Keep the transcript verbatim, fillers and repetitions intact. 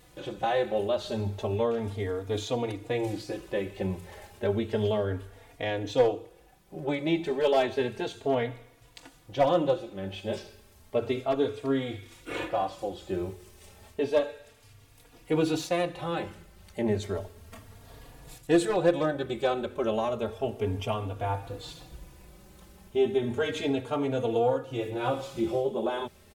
There's a valuable lesson to learn here. There's so many things that they can, that we can learn. And so we need to realize that at this point, John doesn't mention it, but the other three Gospels do, is that it was a sad time in Israel. Israel had learned to begun to put a lot of their hope in John the Baptist. He had been preaching the coming of the Lord. He announced, "Behold, the Lamb